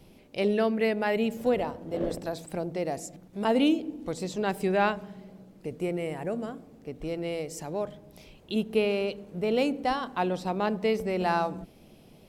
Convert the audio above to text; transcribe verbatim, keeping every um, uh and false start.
el nombre de Madrid fuera de nuestras fronteras. Madrid, pues es una ciudad que tiene aroma, que tiene sabor y que deleita a los amantes de la